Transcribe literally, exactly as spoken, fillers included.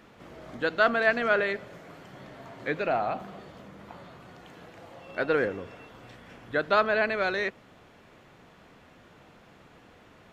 जद्दा में रहने वाले इधर आ, इधर देख लो, जद्दा में रहने वाले